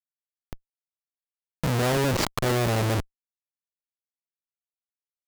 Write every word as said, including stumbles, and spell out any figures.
Даллас, Колорадо.